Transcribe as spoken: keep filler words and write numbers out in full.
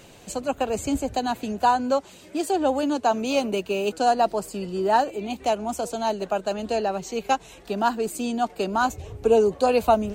Otros que recién se están afincando, y eso es lo bueno también de que esto da la posibilidad en esta hermosa zona del departamento de La Valleja que más vecinos, que más productores familiares